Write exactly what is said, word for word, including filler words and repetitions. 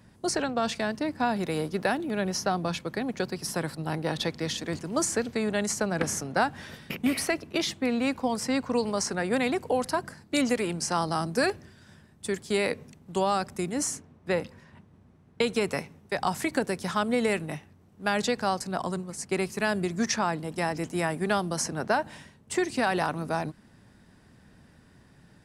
Mısır'ın başkenti Kahire'ye giden Yunanistan Başbakanı Mitsotakis tarafından gerçekleştirildi. Mısır ve Yunanistan arasında Yüksek İşbirliği Konseyi kurulmasına yönelik ortak bildiri imzalandı. Türkiye, Doğu Akdeniz ve Ege'de ve Afrika'daki hamlelerini mercek altına alınması gerektiren bir güç haline geldi diyen Yunan basını da Türkiye alarmı vermiş.